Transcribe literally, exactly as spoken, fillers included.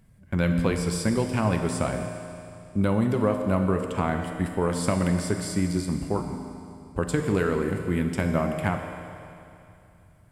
and then place a single tally beside it. Knowing the rough number of times before a summoning succeeds is important, particularly if we intend on cap